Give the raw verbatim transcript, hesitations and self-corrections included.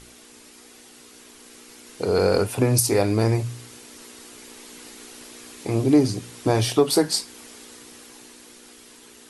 آه، فرنسي، ألماني، إنجليزي. ماشي، توب ستة.